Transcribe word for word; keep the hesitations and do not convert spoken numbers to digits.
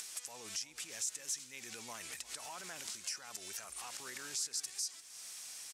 Follow G P S designated alignment to automatically travel without operator assistance.